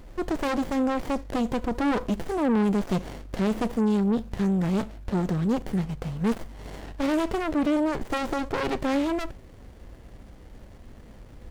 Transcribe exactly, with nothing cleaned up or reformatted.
元沙織さんがおっしゃっていたことをいつも思い出し、大切に読み、考え、行動につなげています。あれだけのボリューム、想像を超える大変な